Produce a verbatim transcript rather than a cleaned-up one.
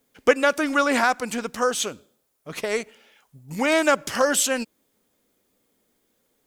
but nothing really happened to the person, okay? When a person